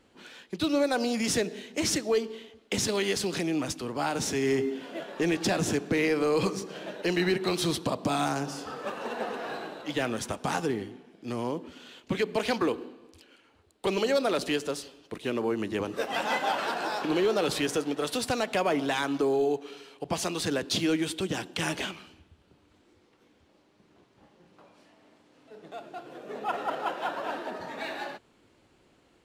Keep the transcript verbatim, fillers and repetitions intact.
Entonces me ven a mí y dicen, ese güey, ese güey es un genio en masturbarse, en echarse pedos, en vivir con sus papás. Y ya no está padre, ¿no? Porque, por ejemplo, cuando me llevan a las fiestas, porque yo no voy, me llevan. Cuando me llevan a las fiestas, mientras todos están acá bailando o pasándosela chido, yo estoy acá.